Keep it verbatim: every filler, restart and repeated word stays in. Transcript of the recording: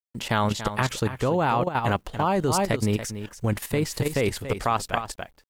challenged to actually go out and apply those techniques when face-to-face with the prospect.